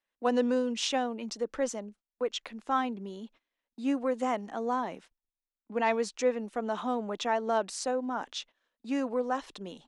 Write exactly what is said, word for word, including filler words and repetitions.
When the moon shone into the prison which confined me, you were then alive. When I was driven from the home which I loved so much, you were left me.